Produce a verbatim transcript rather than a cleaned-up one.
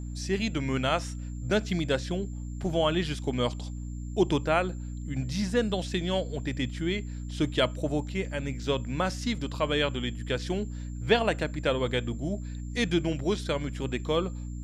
Série de menaces, d'intimidation pouvant aller jusqu'au meurtre. Au total, une dizaine d'enseignants ont été tués, ce qui a provoqué un exode massif de travailleurs de l'éducation vers la capitale Ouagadougou et de nombreuses fermetures d'écoles